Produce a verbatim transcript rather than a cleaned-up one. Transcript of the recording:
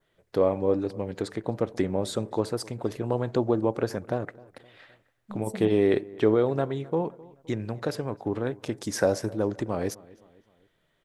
Todos los momentos que compartimos son cosas que en cualquier momento vuelvo a presentar. Como Sí. que yo veo a un amigo y nunca se me ocurre que quizás es la última vez.